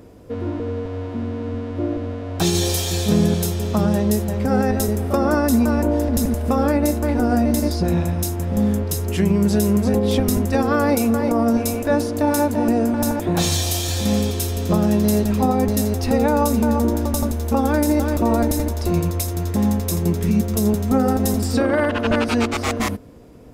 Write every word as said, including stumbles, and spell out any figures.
Find it kind of funny, find it kind of sad. The dreams in which I'm dying are the best I've ever had. Find it hard to tell you, find it hard to take. When people run in circles, it's